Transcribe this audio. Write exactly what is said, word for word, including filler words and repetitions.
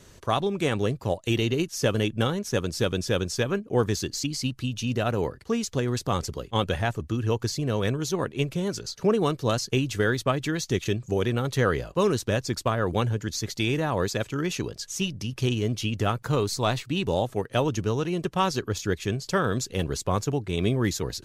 Problem gambling? Call eight eight eight, seven eight nine, seven seven seven seven or visit c c p g dot org. Please play responsibly. On behalf of Boot Hill Casino and Resort in Kansas. twenty-one plus, age varies by jurisdiction, void in Ontario. Bonus bets expire one hundred sixty-eight hours after issuance. See d k n g dot co slash b ball for eligibility and deposit restrictions, terms, and responsible gaming resources.